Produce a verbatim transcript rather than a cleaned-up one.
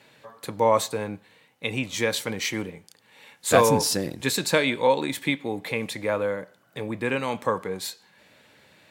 to Boston, and he just finished shooting. So that's insane. Just to tell you, all these people came together, and we did it on purpose.